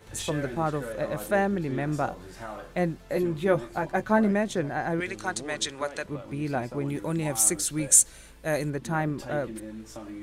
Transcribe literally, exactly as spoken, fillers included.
from the part of a, a family member. And, and yo, I, I can't imagine, I, I really can't imagine what that would be like when you only have six weeks uh, in the time uh,